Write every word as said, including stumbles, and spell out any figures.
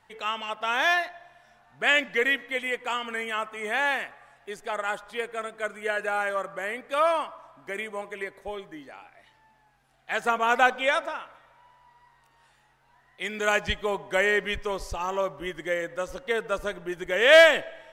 काम आता है, बैंक गरीब के लिए काम नहीं आती है। इसका राष्ट्रीयकरण कर दिया जाए और बैंक को गरीबों के लिए खोल दी जाए, ऐसा वादा किया था। इंदिरा जी को गए भी तो सालों बीत गए, दशके दशक बीत गए,